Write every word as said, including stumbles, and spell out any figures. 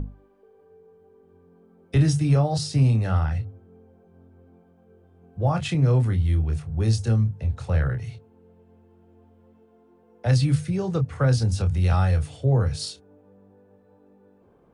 It is the all-seeing eye, watching over you with wisdom and clarity. As you feel the presence of the Eye of Horus,